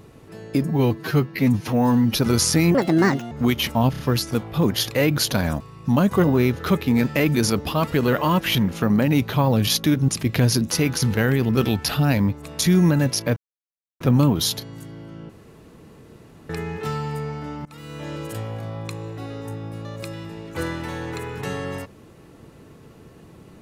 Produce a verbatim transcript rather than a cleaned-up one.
It will cook in form to the same with the mug, which offers the poached egg style. Microwave cooking an egg is a popular option for many college students because it takes very little time, two minutes at the most.